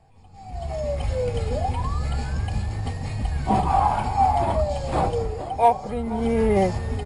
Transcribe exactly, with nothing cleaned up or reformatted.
Охренеть!